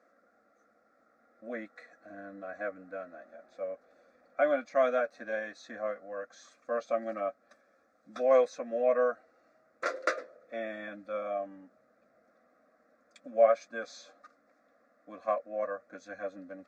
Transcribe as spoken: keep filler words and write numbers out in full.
week, and I haven't done that yet. So I'm going to try that today, see how it works. First I'm going to boil some water and um, wash this with hot water because it hasn't been